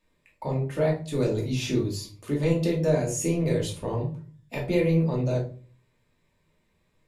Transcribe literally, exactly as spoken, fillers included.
Contractual issues prevented the singers from appearing on the